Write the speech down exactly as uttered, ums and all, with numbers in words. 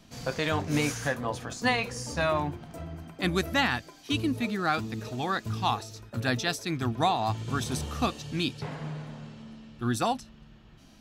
But they don't make treadmills for snakes, so... And with that, he can figure out the caloric costs of digesting the raw versus cooked meat. The result?